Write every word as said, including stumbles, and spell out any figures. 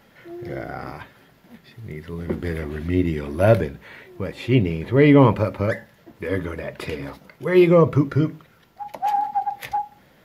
Yeah, she needs a little bit of remedial loving. What she needs. Where are you going, Pup Pup? There go that tail. Where are you going, Poop Poop?